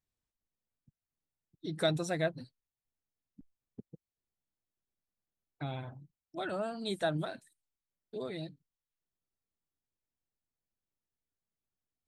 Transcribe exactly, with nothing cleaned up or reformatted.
¿Y cuánto sacaste? Ah, bueno, ni tan mal. Estuvo bien.